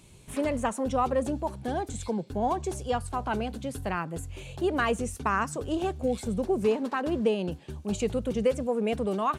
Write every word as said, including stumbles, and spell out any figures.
Finalização de obras importantes como pontes e asfaltamento de estradas. E mais espaço e recursos do governo para o I D E N, o Instituto de Desenvolvimento do Norte,